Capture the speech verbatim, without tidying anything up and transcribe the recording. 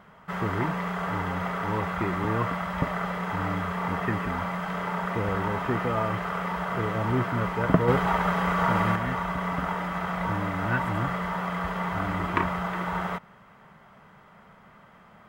Sorry, uh, lost gate rail and retention. So we're going to take off, so I'm loosening up that bolt and that one. And